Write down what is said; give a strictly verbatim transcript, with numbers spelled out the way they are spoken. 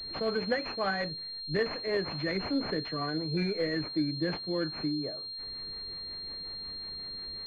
So this next slide, this is Jason Citron. He is the Discord C E O.